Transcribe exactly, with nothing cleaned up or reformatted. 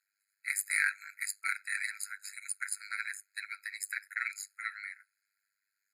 Este álbum es parte de los archivos personales del baterista Carlos Barner.